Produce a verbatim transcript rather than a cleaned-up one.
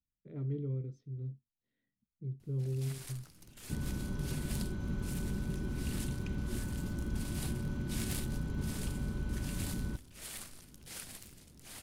é a melhor, assim, né? Então,